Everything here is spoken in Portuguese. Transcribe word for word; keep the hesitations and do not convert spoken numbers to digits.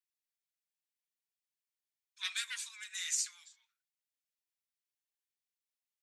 Flamengo ou Fluminense, Hugo?